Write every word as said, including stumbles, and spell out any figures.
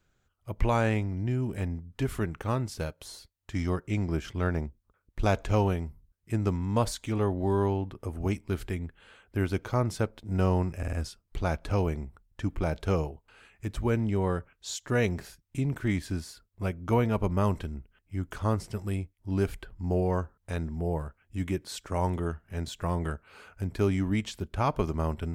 applying new and different concepts to your English learning. Plateauing. In the muscular world of weightlifting, there's a concept known as plateauing, to plateau. It's when your strength increases like going up a mountain. You constantly lift more and more. You get stronger and stronger until you reach the top of the mountain